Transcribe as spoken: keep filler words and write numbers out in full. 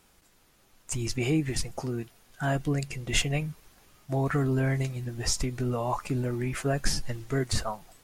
These behaviors include eye blink conditioning, motor learning in the vestibulo-ocular reflex, and birdsong.